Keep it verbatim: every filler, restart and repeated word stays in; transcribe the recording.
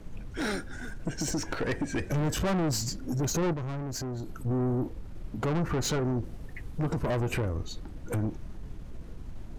This is crazy. And what's funny is the story behind this is we were going for a certain, looking for other trailers, and